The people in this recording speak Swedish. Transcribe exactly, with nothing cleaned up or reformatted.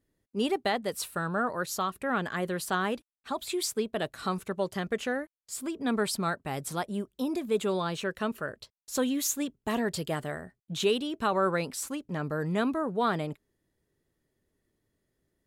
Need a bed that's firmer or softer on either side? Helps you sleep at a comfortable temperature? Sleep Number smart beds let you individualize your comfort, so you sleep better together. J D Power ranks Sleep Number number one in